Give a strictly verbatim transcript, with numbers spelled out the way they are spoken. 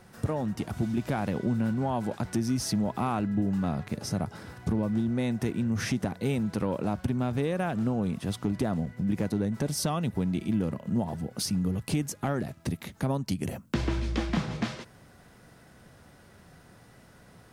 pronti a pubblicare un nuovo attesissimo album che sarà probabilmente in uscita entro la primavera. Noi ci ascoltiamo, pubblicato da Intersonic, quindi il loro nuovo singolo Kids Are Electric. Come on Tigre.